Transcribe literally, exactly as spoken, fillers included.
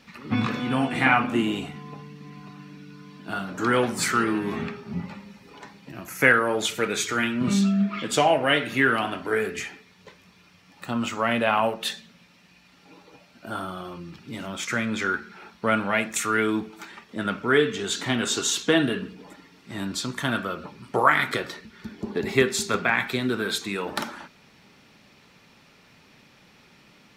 you don't have the uh, drilled through you know, ferrules for the strings. It's all right here on the bridge. Comes right out. Um, you know, strings are run right through, and the bridge is kind of suspended in some kind of a bracket that hits the back end of this deal.